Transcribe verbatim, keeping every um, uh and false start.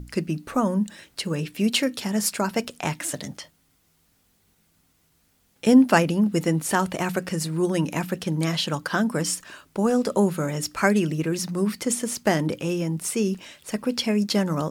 could be prone to a future catastrophic accident. Infighting within South Africa's ruling African National Congress boiled over as party leaders moved to suspend A N C Secretary General